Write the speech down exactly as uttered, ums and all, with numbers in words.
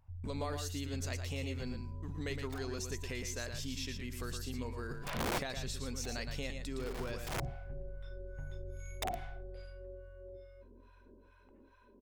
Lamar Stevens, I can't even make a realistic case that he should be first team over Cassius Winston. I can't do it with